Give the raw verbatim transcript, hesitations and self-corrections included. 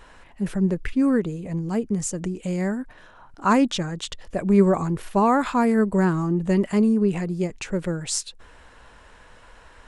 and from the purity and lightness of the air, I judged that we were on far higher ground than any we had yet traversed.